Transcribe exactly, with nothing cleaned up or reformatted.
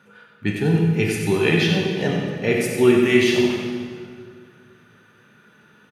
Between exploration and exploitation.